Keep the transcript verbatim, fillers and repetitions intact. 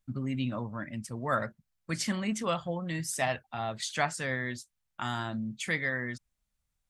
bleeding over into work, which can lead to a whole new set of stressors, um, triggers,